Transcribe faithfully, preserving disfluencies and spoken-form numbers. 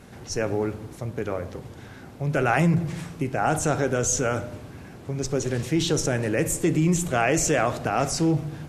sehr wohl von Bedeutung. Und allein die Tatsache, dass äh, Bundespräsident Fischer seine letzte Dienstreise auch dazu